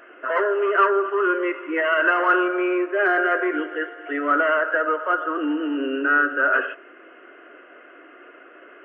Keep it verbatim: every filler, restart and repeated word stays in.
قوم أوفوا المكيال والميزان بالقسط ولا تبخسوا الناس أشياء